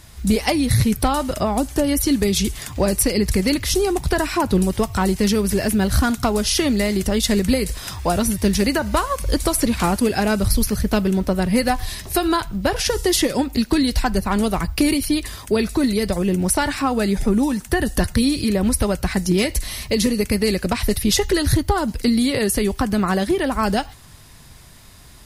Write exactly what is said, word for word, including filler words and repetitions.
بأي خطاب عدت يا سلباجي؟ وتسألت كذلك شنو هي مقترحاته المتوقعة لتجاوز الأزمة الخانقة والشاملة اللي تعيشها البلاد. ورصدت الجريدة بعض التصريحات والآراء بخصوص الخطاب المنتظر هذا، فما برشا تشاؤم، الكل يتحدث عن وضع كارثي والكل يدعو للمصارحة ولحلول ترتقي إلى مستوى التحديات. الجريدة كذلك بحثت في شكل الخطاب اللي سيقدم على غير العادة